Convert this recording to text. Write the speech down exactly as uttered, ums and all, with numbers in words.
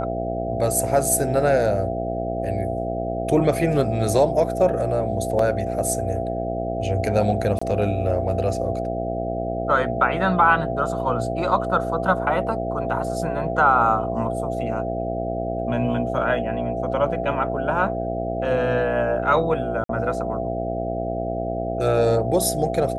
بس حاسس ان انا يعني طول ما في ن- نظام اكتر انا مستواي بيتحسن يعني، عشان كده ممكن اختار المدرسة اكتر. طيب بعيدا بقى عن الدراسة خالص، ايه اكتر فترة في حياتك كنت حاسس ان انت مبسوط فيها؟ من من ف... يعني من فترات الجامعة كلها، آه، او المدرسة برضو. أه بص، ممكن